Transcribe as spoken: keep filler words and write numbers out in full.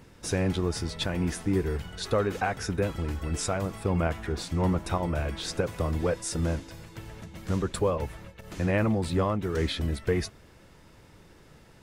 Los Angeles' Chinese theater started accidentally when silent film actress Norma Talmadge stepped on wet cement. Number twelve. An animal's yawn duration is based